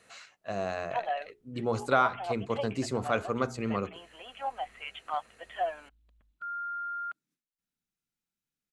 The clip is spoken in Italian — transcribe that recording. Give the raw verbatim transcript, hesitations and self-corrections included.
eh, dimostra che è importantissimo fare formazione in modo